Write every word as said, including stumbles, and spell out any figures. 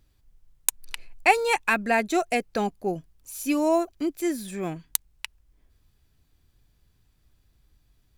Enye abladzo etɔ̃ ko siwo ŋuti zrɔ̃.